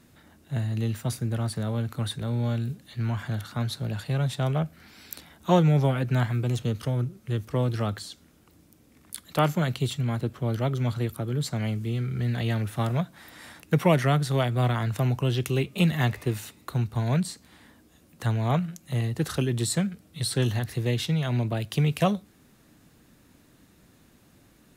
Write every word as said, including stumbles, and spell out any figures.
للفصل الدراسي الأول، الكورس الأول، المرحلة الخامسة والأخيرة إن شاء الله. أول موضوع عندنا راح نبلش بالبرو بالبرو دراجز. تعرفون أكيد شنو معنات البرو دراجز، ماخذين قبل وسامعين به من أيام الفارما. البرو دراجز هو عبارة عن pharmacologically inactive compounds، تمام، اه تدخل الجسم يصير لها activation يا أما by chemical